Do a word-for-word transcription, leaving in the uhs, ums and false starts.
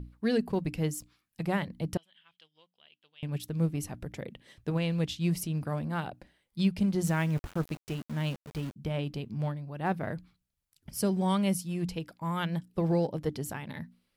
really cool because, again, it doesn't have to look like the way in which the movies have portrayed, the way in which you've seen growing up. You can design your perfect date night, date day, date morning, whatever, so long as you take on the role of the designer.